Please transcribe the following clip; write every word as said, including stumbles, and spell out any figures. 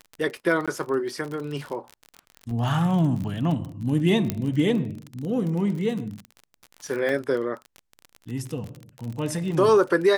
ya quitaron esa prohibición de un hijo. Wow, bueno, muy bien, muy bien, muy, muy bien. Excelente, bro. Listo. ¿Con cuál seguimos? Todo dependía,